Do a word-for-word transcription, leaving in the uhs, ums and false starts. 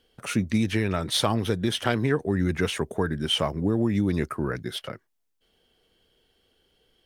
actually DJing on songs at this time here, or you had just recorded this song? Where were you in your career at this time?